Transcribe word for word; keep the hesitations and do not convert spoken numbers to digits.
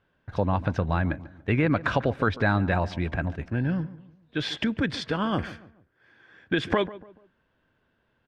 an offensive lineman. They gave him a couple first down, Dallas to be a penalty. I know. Just stupid stuff. This program